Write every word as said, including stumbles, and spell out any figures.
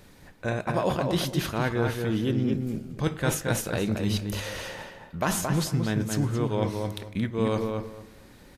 Äh, aber auch an dich die Frage für jeden Podcast-Gast eigentlich. Was müssen meine Zuhörer über